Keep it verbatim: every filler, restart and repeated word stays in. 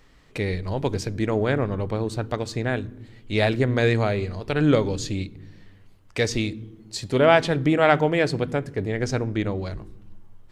que no, porque ese es vino bueno, no lo puedes usar para cocinar. Y alguien me dijo ahí, no, tú eres loco, si, que si, si tú le vas a echar vino a la comida, supuestamente que tiene que ser un vino bueno.